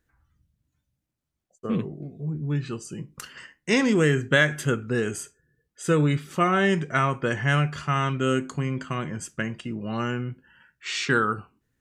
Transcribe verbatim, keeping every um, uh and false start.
So hmm. we shall see. Anyways, back to this. So we find out that Hanaconda, Queen Kong, and Spanky won. Sure.